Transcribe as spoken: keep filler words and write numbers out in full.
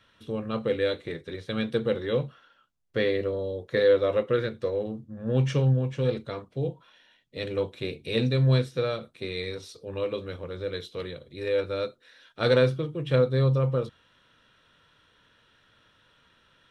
estuvo en una pelea que tristemente perdió, pero que de verdad representó mucho, mucho del campo en lo que él demuestra que es uno de los mejores de la historia. Y de verdad agradezco escuchar de otra persona